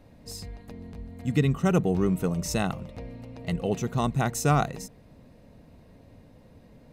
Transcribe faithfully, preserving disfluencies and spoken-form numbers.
You get incredible room-filling sound, and ultra-compact size,